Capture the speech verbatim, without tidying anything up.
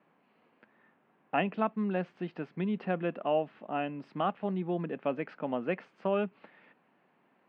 Einklappen lässt sich das Mini-Tablet auf ein Smartphone-Niveau mit etwa sechs Komma sechs Zoll.